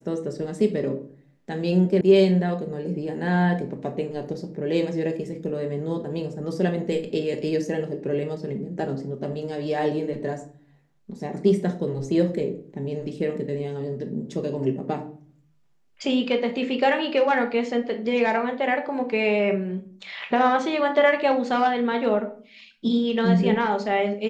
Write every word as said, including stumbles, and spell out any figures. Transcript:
toda situación así, pero también que entienda o que no les diga nada, que el papá tenga todos esos problemas. Y ahora que dices que lo de menudo también, o sea, no solamente ella- ellos eran los del problema o se lo inventaron, sino también había alguien detrás, o sea, artistas conocidos que también dijeron que tenían un un choque con el papá. Sí, que testificaron y que bueno, que se ente- llegaron a enterar como que mm, la mamá se llegó a enterar que abusaba del mayor y no decía Ujú. nada, o sea,